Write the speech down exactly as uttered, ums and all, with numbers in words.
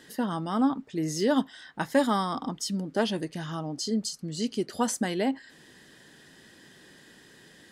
faire un malin plaisir à faire un, un petit montage avec un ralenti, une petite musique et trois smileys.